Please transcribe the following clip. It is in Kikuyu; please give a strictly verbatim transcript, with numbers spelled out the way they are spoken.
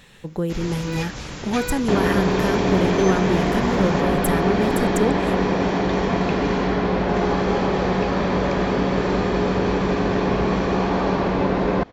mĩrongo ĩrĩ na inya. Ũhotani wa Hanga mũrĩmi wa mĩaka mĩrongo ĩtano na ĩtatũ